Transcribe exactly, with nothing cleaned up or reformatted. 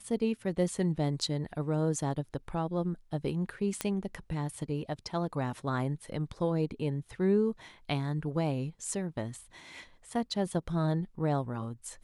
necessity for this invention arose out of the problem of increasing the capacity of telegraph lines employed in through and way service, such as upon railroads.